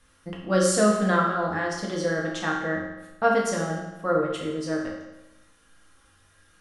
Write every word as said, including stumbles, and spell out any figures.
was so phenomenal as to deserve a chapter of its own, for which we reserve it.